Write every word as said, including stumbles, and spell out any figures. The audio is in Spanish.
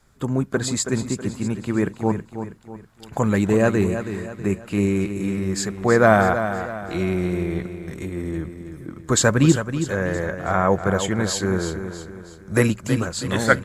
muy persistente que tiene que ver con, con la idea de, de que eh, se pueda eh, eh, pues abrir eh, a operaciones eh, delictivas, ¿no?